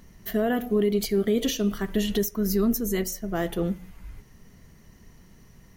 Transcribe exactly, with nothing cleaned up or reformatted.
Gefördert wurde die theoretische und praktische Diskussion zur Selbstverwaltung.